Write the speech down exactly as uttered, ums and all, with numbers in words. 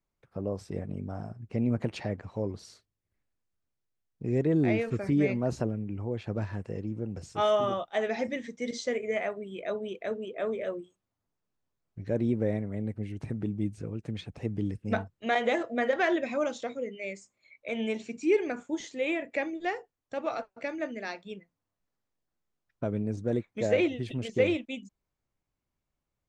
خلاص يعني ما كأني ما اكلتش حاجة خالص، غير ايوه الفطير فهماك. مثلا اللي هو شبهها تقريبا، بس الفطير اه انا بحب الفطير الشرقي ده قوي قوي قوي قوي قوي. غريبة يعني، مع انك مش بتحب البيتزا قلت مش هتحبي الاتنين. ما ما ده ما ده بقى اللي بحاول اشرحه للناس، ان الفطير ما فيهوش لاير كامله، طبقه كامله من العجينه. فبالنسبة لك مش آه، زي ال... مفيش مش زي مشكلة. البيتزا.